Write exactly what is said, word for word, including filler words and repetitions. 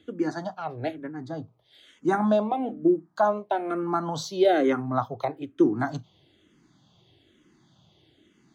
itu biasanya aneh dan ajaib. Yang memang bukan tangan manusia yang melakukan itu. Nah,